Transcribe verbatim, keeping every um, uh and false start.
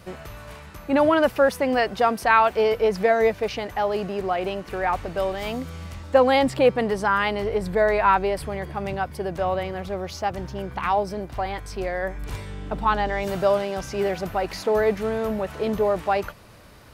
You know, one of the first things that jumps out is, is very efficient L E D lighting throughout the building. The landscape and design is very obvious when you're coming up to the building. There's over seventeen thousand plants here. Upon entering the building, you'll see there's a bike storage room with indoor bike